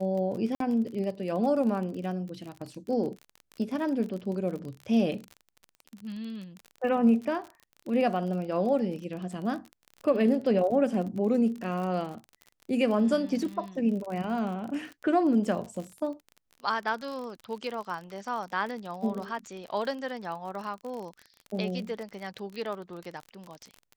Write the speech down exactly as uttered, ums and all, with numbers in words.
어, 이 사람들, 여기가 또 영어로만 일하는 곳이라 가지고 이 사람들도 독일어를 못해. 음, 그러니까 우리가 만나면 영어로 얘기를 하잖아? 그럼 얘는 또 영어를 잘 모르니까 이게 완전 음. 뒤죽박죽인 거야. 그런 문제 없었어? 아, 나도 독일어가 안 돼서 나는 어, 영어로 하지. 어른들은 영어로 하고 어. 애기들은 그냥 독일어로 놀게 놔둔 거지.